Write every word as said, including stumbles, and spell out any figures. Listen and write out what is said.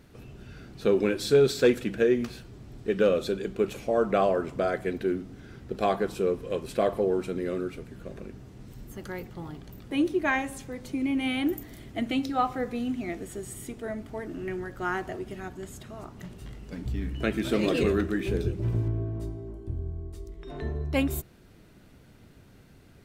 So when it says safety pays, it does. It, it puts hard dollars back into the pockets of, of the stockholders and the owners of your company. That's a great point. Thank you guys for tuning in, and thank you all for being here. This is super important, and we're glad that we could have this talk. Thank you. Thank you so thank much. You. We really appreciate thank it. Thanks.